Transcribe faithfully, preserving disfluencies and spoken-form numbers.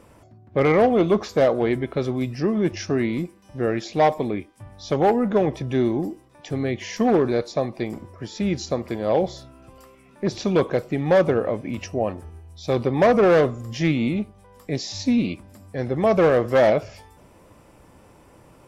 But it only looks that way because we drew the tree very sloppily. So what we're going to do to make sure that something precedes something else is to look at the mother of each one. So the mother of G is C, and the mother of F